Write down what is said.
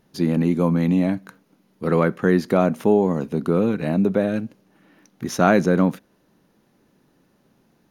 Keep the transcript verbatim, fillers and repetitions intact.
Is he an egomaniac? What do I praise God for, the good and the bad? Besides, I don't